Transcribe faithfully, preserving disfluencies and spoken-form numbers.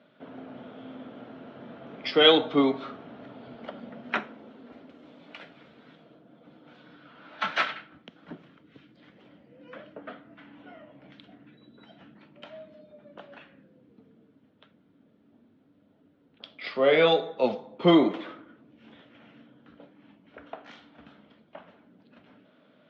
trail poop. Trail of poop.